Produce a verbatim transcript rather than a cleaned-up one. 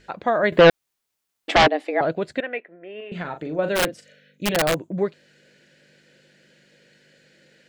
part right there, trying to figure out like what's going to make me happy, whether it's, you know, working